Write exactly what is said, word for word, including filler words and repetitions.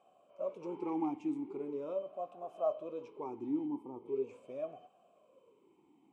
tanto de um traumatismo craniano quanto uma fratura de quadril, uma fratura de fêmur.